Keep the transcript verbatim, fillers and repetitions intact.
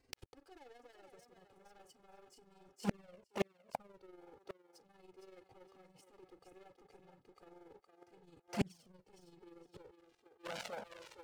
だからわざわざその友達のお家に行ってソードをつないで交換したりとかレアポケモンとかを手に手に手に入れようと